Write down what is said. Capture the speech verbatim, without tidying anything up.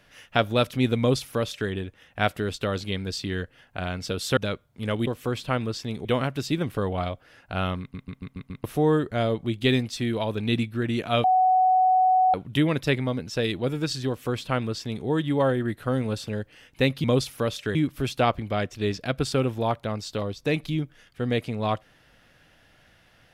have left me the most frustrated after a Stars game this year. Uh, and so, sir, that, you know, we were first time listening, we don't have to see them for a while. Um, before uh, we get into all the nitty gritty of, I do want to take a moment and say, whether this is your first time listening or you are a recurring listener, thank you most frustrated you for stopping by today's episode of Locked On Stars. Thank you for making Locked